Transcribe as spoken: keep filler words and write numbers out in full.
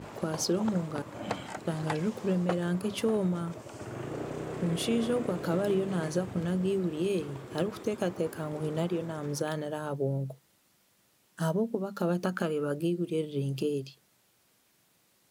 rikwasire omu ngaro rikaba ririkuremera nk'ekyoma. Omushaija ogu akaba ariyo naaza kunaga ihuri eri arikuteekateeka ngu haine ariyo naamuzaanira aha bwongo ahabw'okuba akaba atakareebaga ihuri eriri nk'eri.